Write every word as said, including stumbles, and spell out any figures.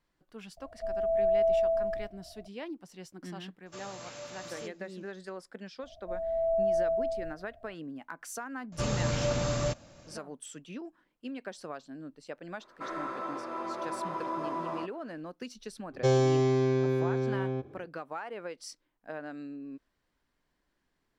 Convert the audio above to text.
Ту жестокость, которую проявляет еще конкретно судья, непосредственно к Саше Мгм. проявляла во- за Да, все я даже себе дни. даже сделала скриншот, чтобы не забыть ее назвать по имени. Оксана Демяшева Да. зовут судью, и мне кажется важно. Ну, то есть я понимаю, что, конечно, может быть, нас сейчас смотрят не, не миллионы, но тысячи смотрят. И важно проговаривать эм,